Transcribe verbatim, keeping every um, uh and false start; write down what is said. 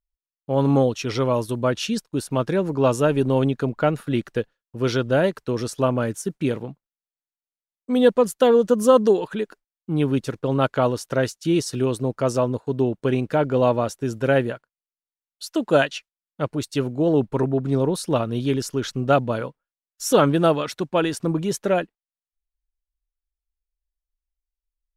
Он молча жевал зубочистку и смотрел в глаза виновникам конфликта, выжидая, кто же сломается первым. «Меня подставил этот задохлик», — не вытерпел накала страстей, слезно указал на худого паренька головастый здоровяк. «Стукач», — опустив голову, пробубнил Руслан и еле слышно добавил. «Сам виноват, что полез на магистраль».